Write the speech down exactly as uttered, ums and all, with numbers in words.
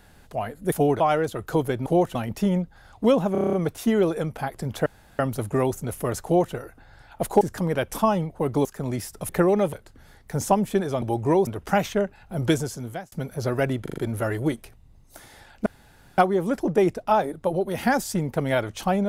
Why the virus or COVID nineteen will have a material impact in terms of growth in the first quarter. Of course, it's coming at a time where growth can least of coronavirus. Consumption is under growth under pressure, and business investment has already been very weak. Now, we have little data out, but what we have seen coming out of China